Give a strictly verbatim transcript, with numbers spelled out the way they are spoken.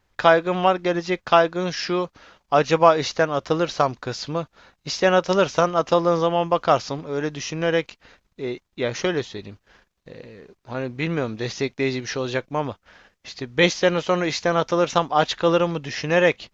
kaygım var. Gelecek kaygın şu. Acaba işten atılırsam kısmı. İşten atılırsan atıldığın zaman bakarsın. Öyle düşünerek e, ya şöyle söyleyeyim. E, Hani bilmiyorum destekleyici bir şey olacak mı ama işte beş sene sonra işten atılırsam aç kalırım mı düşünerek